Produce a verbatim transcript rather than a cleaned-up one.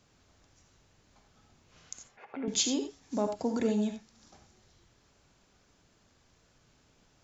включи бабку гренни